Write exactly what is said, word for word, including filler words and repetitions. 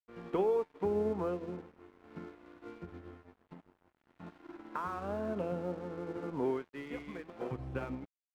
doodboemen aan een muziek met Mozambique.